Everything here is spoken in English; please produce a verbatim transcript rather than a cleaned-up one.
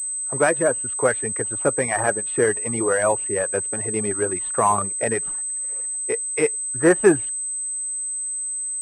I'm glad you asked this question because it's something I haven't shared anywhere else yet that's been hitting me really strong. And it's, it, it this is